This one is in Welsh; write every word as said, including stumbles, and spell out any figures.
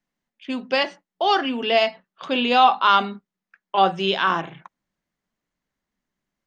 rhywbeth o rywle chwilio am oddi ar.